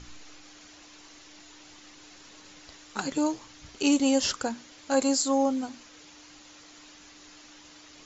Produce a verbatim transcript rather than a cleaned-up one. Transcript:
орел и решка аризона